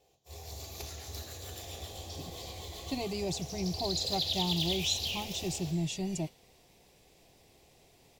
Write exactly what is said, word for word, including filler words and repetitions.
Today, the U S Supreme Court struck down race-conscious admissions at